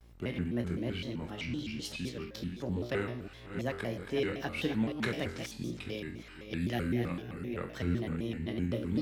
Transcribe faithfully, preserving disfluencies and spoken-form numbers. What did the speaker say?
Mais moi, je justice qui, pour mon père, Isaac a été absolument cataclysmique et il a eu après une année, une année